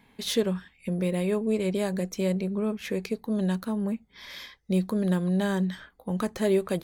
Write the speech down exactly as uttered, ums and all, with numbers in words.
Ekiro embeera y'obwire eri ahagati ya diguri obucweka ikumi na kamwe n'ikumi na munaana kwonka tihariyo